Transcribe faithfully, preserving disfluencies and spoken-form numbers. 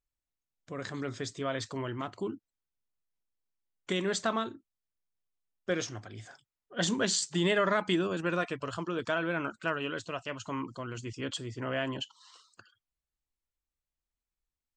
por ejemplo, en festivales como el Mad Cool, que no está mal, pero es una paliza. Es, es dinero rápido, es verdad que, por ejemplo, de cara al verano, claro, yo esto lo hacíamos con, con los dieciocho, diecinueve años,